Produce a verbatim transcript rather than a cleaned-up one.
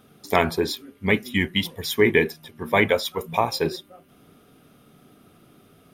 circumstances might you be persuaded to provide us with passes?